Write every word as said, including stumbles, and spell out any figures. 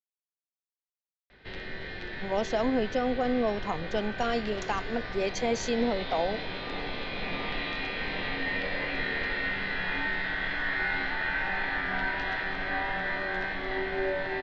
我想去將軍澳唐俊街，要搭乜嘢車先去到？